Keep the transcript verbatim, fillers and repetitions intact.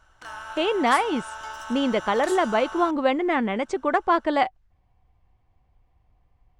ஹே nice, நீ இந்த கலர்ல பைக் வாங்குவேன்னு நான் நினைச்சு கூட பார்க்கல.